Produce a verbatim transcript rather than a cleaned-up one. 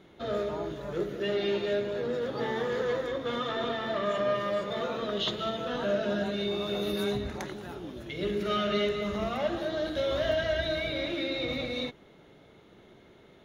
Bir garip hal